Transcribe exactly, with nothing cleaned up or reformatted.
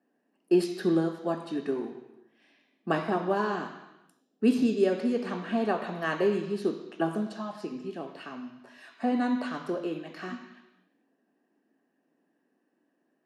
is to love what you do หมายความว่าวิธีเดียวที่จะทำให้เราทำงานได้ดีที่สุดเราต้องชอบสิ่งที่เราทำเพราะฉะนั้นถามตัวเองนะคะ